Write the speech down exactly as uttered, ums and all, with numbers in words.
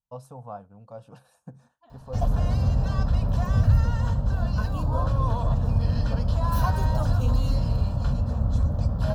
Qual o seu vibe? Um cachorro. Se fosse assim.